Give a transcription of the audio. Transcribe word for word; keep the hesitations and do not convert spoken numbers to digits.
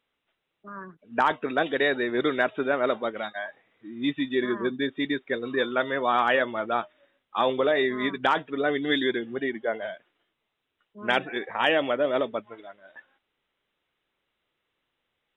டாக்டர்லாம் கிடையாது, வெறும் நர்ஸ் தான் வேலை பாக்குறாங்க. இசிஜி இருக்குது இருந்து சிடி ஸ்கேன்ல இருந்து எல்லாமே ஆயாமா தான். அவங்களாம் இது டாக்டர் எல்லாம் விண்வெளி வீரர் மாதிரி இருக்காங்க. நர்ஸ் ஆயாமா தான் வேலை பார்த்துருக்காங்க.